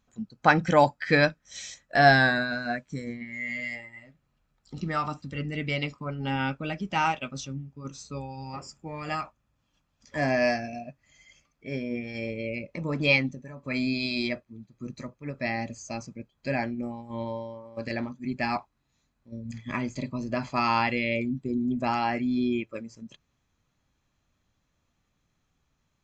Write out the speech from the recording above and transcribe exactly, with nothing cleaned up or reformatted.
appunto punk rock eh, che, che mi aveva fatto prendere bene con, eh, con la chitarra. Facevo un corso a scuola eh, e, e boh, niente, però poi appunto purtroppo l'ho persa, soprattutto l'anno della maturità, mm, altre cose da fare, impegni vari, poi mi sono